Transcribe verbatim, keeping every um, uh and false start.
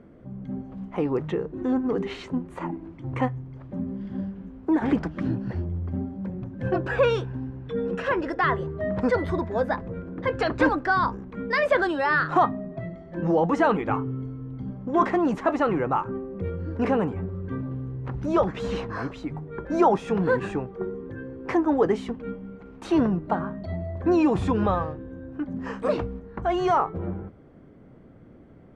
还有我这婀娜的身材，看哪里都比你美。呸！你看你这个大脸，这么粗的脖子，还长这么高，哪里像个女人啊？哼，我不像女的，我看你才不像女人吧？你看看你，要屁没屁股，要胸没胸，看看我的胸，挺拔。你有胸吗？哎呀！